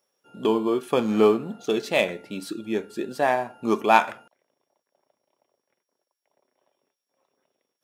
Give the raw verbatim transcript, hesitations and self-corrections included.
Đối với phần lớn giới trẻ thì sự việc diễn ra ngược lại.